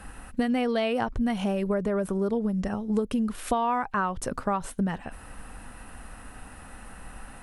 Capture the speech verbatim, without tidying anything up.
Then they lay up in the hay where there was a little window looking far out across the meadow.